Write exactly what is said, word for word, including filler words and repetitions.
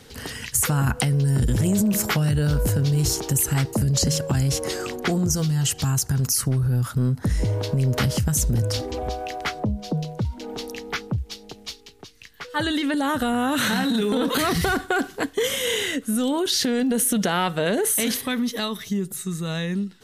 Es war eine Riesenfreude für mich, deshalb wünsche ich euch umso mehr Spaß beim Zuhören. Nehmt euch was mit. Hallo liebe Lara. Hallo. So schön, dass du da bist. Ich freue mich auch, hier zu sein.